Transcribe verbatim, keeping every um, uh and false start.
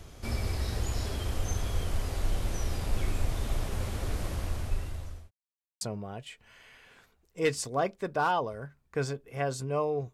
So much. It's like the dollar because it has no